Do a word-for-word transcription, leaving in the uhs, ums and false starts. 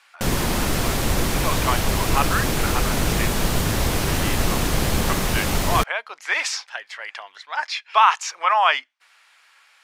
I think I was going from one hundred to one hundred percent from thirty-five. How good's this? Paid three times as much. But when I